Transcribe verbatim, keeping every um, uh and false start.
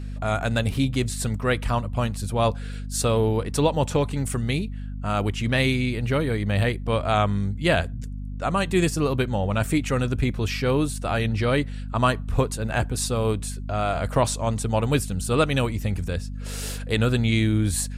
Uh, and then he gives some great counterpoints as well. So it's a lot more talking from me, uh, which you may enjoy or you may hate. But um, yeah, I might do this a little bit more. When I feature on other people's shows that I enjoy, I might put an episode uh, across onto Modern Wisdom. So let me know what you think of this. In other news,